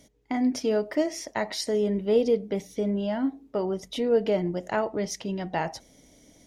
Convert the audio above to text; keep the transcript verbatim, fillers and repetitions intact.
Antiochus actually invaded Bithynia, but withdrew again without risking a battle.